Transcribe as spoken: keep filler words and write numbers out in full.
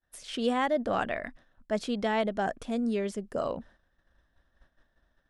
She had a daughter, but she died about ten years ago.